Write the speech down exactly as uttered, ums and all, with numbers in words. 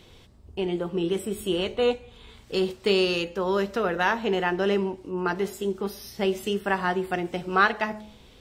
en el dos mil diecisiete. Este, todo esto, ¿verdad? Generándole más de cinco o seis cifras a diferentes marcas.